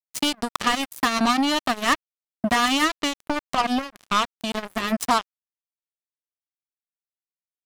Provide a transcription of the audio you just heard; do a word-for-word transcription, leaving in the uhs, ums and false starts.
पछि दुखाइ सामान्यतया दायाँ पेटको तल्लो भागतिर जान्छ।